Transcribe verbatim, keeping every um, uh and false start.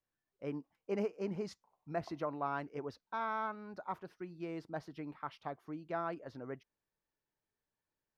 In in in his message online, it was, and after three years messaging hashtag free guy as an original.